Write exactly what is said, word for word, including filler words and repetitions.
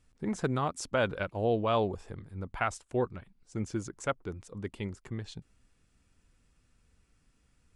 Things had not sped at all well with him in the past fortnight since his acceptance of the king's commission.